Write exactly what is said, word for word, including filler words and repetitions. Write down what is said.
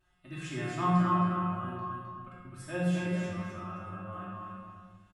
And if she has not out of her mind, but who says she is not out of her mind,